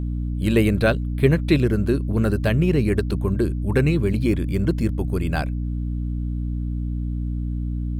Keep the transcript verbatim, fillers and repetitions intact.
இல்லையென்றால் கிணற்றிலிருந்து உனது தண்ணீரை எடுத்துக் கொண்டு உடனே வெளியேறு என்று தீர்ப்பு கூறினார்.